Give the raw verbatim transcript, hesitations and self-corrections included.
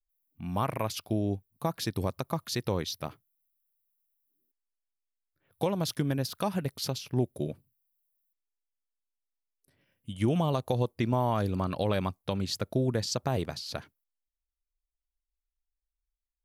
Marraskuu kaksituhattakaksitoista. kolmaskymmeneskahdeksas luku. Jumala kohotti maailman olemattomista kuudessa päivässä.